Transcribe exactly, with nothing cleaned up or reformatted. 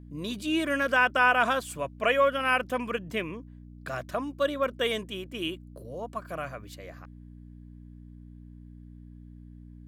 निजीऋणदातारः स्वप्रयोजनार्थं वृद्धिं कथं परिवर्तयन्ति इति कोपकरः विषयः।